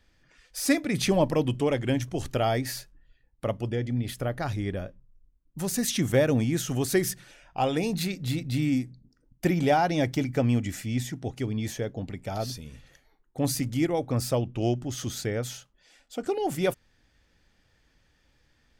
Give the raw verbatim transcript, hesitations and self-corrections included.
Sempre tinha uma produtora grande por trás para poder administrar a carreira. Vocês tiveram isso? Vocês, além de, de, de trilharem aquele caminho difícil, porque o início é complicado, sim, conseguiram alcançar o topo, o sucesso. Só que eu não via